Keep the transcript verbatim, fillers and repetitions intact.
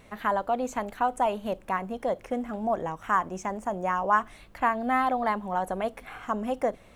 นะคะแล้วก็ดิฉันเข้าใจเหตุการณ์ที่เกิดขึ้นทั้งหมดแล้วค่ะดิฉันสัญญาว่าครั้งหน้าโรงแรมของเราจะไม่ทำให้เกิด